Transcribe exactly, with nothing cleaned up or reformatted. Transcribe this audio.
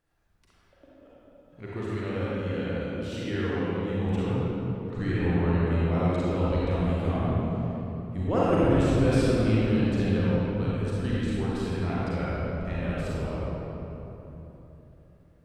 And of course, we know that the uh, Shigeru Miyamoto, creator of Mario game, while he was developing Donkey Kong, he wanted to produce the best selling game for Nintendo, but his previous works did not uh, pan out so well.